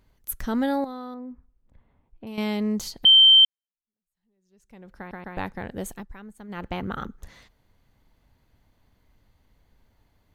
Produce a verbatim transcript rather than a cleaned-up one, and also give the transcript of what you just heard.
It's coming along, and it's just kind of crying background of this. I promise I'm not a bad mom.